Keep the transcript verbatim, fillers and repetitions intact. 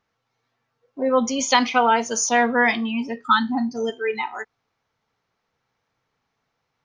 We will decentralize the server and use a content delivery network.